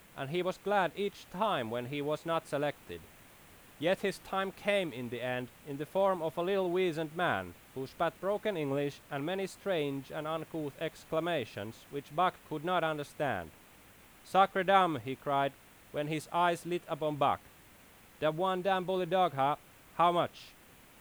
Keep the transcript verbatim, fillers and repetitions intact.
and he was glad each time when he was not selected. Yet his time came in the end, in the form of a little wizened man, who spat broken English and many strange and uncouth exclamations, which Buck could not understand. "Sacre dame," he cried, when his eyes lit upon Buck. "That one damn bully dog, huh? How much?"